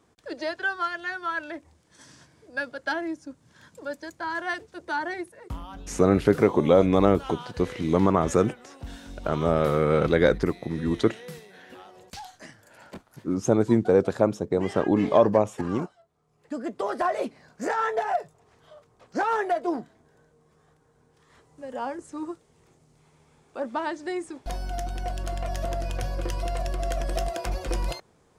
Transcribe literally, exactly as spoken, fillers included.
तू जितना मारना है मार ले, मैं बता रही हूँ बच्चा طارق انت طارق بس انا الفكره كلها ان انا كنت طفل لما انعزلت انا لجأت للكمبيوتر سنتين ثلاثه خمسه كده مثلا اقول اربع سنين. تو كنتو سالي راند راند تو मैं राण सू पर बाज नहीं सू.